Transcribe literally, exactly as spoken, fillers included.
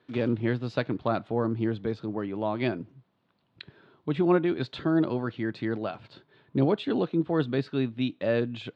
Again, here's the second platform. Here's basically where you log in. What you want to do is turn over here to your left. Now what you're looking for is basically the edge